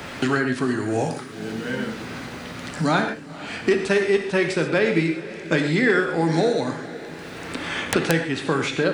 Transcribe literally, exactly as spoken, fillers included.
is ready for your walk. Amen. Right? It, ta it takes a baby a year or more to take his first step.